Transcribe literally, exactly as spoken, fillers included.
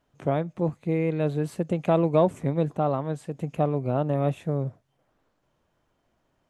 Prime porque ele, às vezes você tem que alugar o filme, ele tá lá, mas você tem que alugar, né? Eu acho.